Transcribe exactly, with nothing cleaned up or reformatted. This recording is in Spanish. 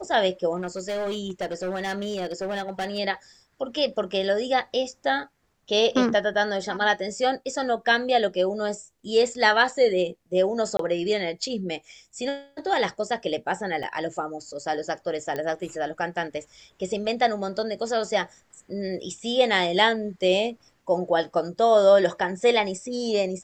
vos sabés que vos no sos egoísta, que sos buena amiga, que sos buena compañera. ¿Por qué? Porque lo diga esta que Mm, está tratando de llamar la atención, eso no cambia lo que uno es, y es la base de, de uno sobrevivir en el chisme, sino todas las cosas que le pasan a, la- a los famosos, a los actores, a las actrices, a los cantantes, que se inventan un montón de cosas, o sea, mm, y siguen adelante con, cual, con todo, los cancelan y siguen, y